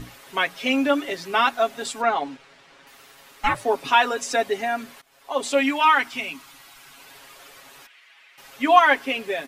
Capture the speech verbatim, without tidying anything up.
My kingdom is not of this realm. Therefore Pilate said to him, Oh, so you are a king. You are a king then.